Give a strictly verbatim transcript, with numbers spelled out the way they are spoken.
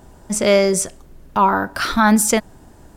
This is our constant